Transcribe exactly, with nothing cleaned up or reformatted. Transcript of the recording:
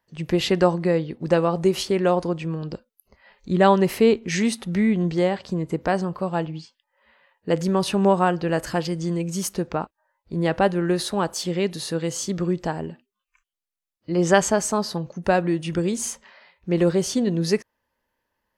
du péché d'orgueil ou d'avoir défié l'ordre du monde. Il a en effet juste bu une bière qui n'était pas encore à lui. La dimension morale de la tragédie n'existe pas, il n'y a pas de leçon à tirer de ce récit brutal. Les assassins sont coupables d'hubris, mais le récit ne nous explique